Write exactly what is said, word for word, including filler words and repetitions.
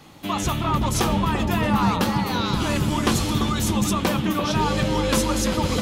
Passa pra você uma ideia. E por isso tudo isso só vai piorar. E por isso esse